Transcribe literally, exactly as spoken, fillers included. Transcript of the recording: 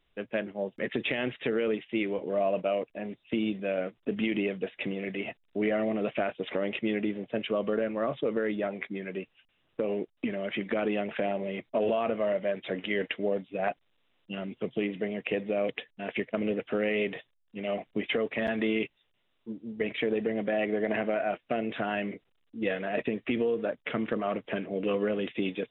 the Penholds. It's a chance to really see what we're all about and see the, the beauty of this community. We are one of the fastest growing communities in Central Alberta, and we're also a very young community. So, you know, if you've got a young family, a lot of our events are geared towards that. Um, so please bring your kids out. Uh, if you're coming to the parade, you know, we throw candy, make sure they bring a bag. They're going to have a, a fun time. Yeah, and I think people that come from out of Penhold will really see just